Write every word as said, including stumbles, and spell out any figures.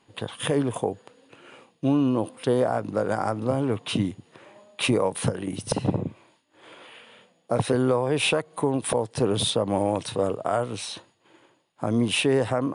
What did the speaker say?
خیلی خوب. اون نقطه اول اول رو کی کی آفرید؟ افالله شک کن فاطر السماوات و الارض. همیشه هم